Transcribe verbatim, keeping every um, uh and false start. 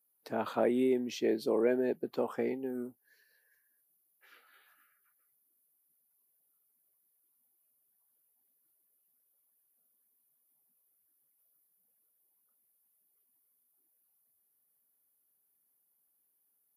את החיים שזורמת בתוכנו,